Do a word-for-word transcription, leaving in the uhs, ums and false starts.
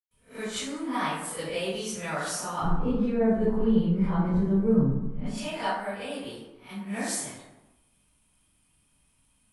For two nights, the baby's mirror saw a figure of the queen come into the room and take up her baby and nurse it.